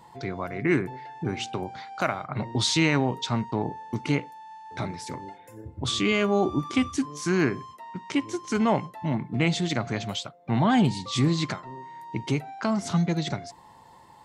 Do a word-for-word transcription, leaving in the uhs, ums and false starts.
と呼ばれる人からあの教えをちゃんと受けたんですよ。教えを受けつつ、受けつつのもう練習時間増やしました。もう毎日じゅうじかん。月間さんびゃくじかんです。